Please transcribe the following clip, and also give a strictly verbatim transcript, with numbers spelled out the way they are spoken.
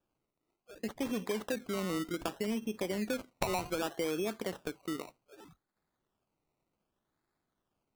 Este supuesto tiene implicaciones diferentes a las de la teoría prospectiva.